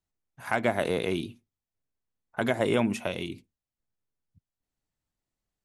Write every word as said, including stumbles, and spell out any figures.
حاجة حقيقية. حاجة حقيقية ومش حقيقية.